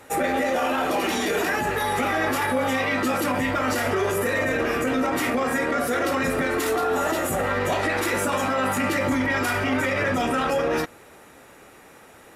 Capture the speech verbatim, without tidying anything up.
Respectez dans la banlieue. Venez braconnier, une potion vite dans chaque l'hostel. Mais nous avons proposé que seul on l'espère. On cherche des semblances, si t'es couilles bien arrivées dans un autre.